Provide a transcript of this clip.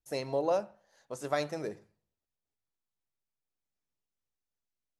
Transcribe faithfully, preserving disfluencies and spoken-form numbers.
sêmola, você vai entender.